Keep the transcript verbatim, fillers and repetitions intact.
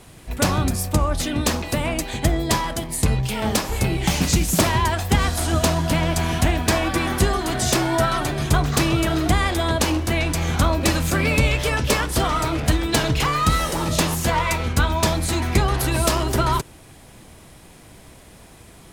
Promise fortune and fame, and life that's so carefree. She says that's okay. Hey baby, do what you want. I'll be your that loving thing. I'll be the freak you can't talk. And I care what you say. I want to go too far.